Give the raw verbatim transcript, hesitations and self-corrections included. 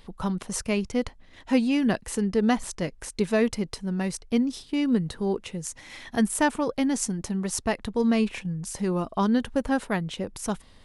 were confiscated, her eunuchs and domestics devoted to the most inhuman tortures, and several innocent and respectable matrons who were honoured with her friendship suffered.